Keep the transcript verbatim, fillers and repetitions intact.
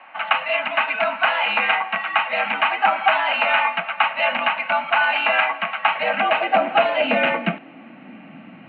Their roof is on fire. Their roof is on fire. Their roof is on fire. Their roof is on fire.